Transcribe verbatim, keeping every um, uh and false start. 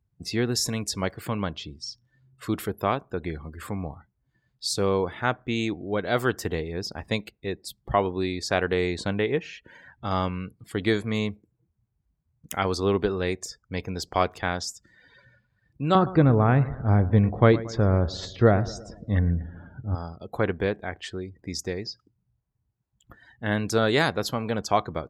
and you're listening to Microphone Munchies. Food for thought, they'll get you hungry for more. So happy whatever today is. I think it's probably Saturday, Sunday-ish. Um, forgive me. I was a little bit late making this podcast. Not gonna lie, I've been quite uh, stressed in uh, quite a bit actually these days. And uh, yeah, that's what I'm going to talk about